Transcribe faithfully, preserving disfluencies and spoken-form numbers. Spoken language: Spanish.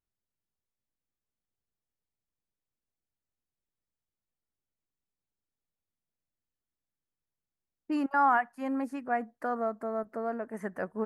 Sí, no, aquí en México hay todo, todo, todo lo que se te ocurra.